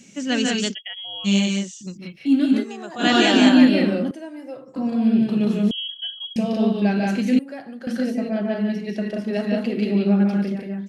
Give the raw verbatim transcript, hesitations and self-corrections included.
Es la bicicleta es ¿Y no te es mi mejor da aliada. miedo? ¿No te da miedo con con los todo, en plan, es que yo nunca nunca soy capaz de andar en bicicleta a alta velocidad porque digo: "Me van a atropellar".